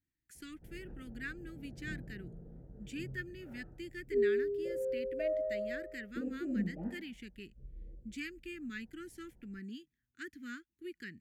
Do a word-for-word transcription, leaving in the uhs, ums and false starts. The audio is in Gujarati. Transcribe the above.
સોફ્ટવેર પ્રોગ્રામનો વિચાર કરો જે તમને વ્યક્તિગત નાણાકીય સ્ટેટમેન્ટ તૈયાર કરવામાં મદદ કરી શકે, જેમ કે માઇક્રોસોફ્ટ મની અથવા ક્વિકન.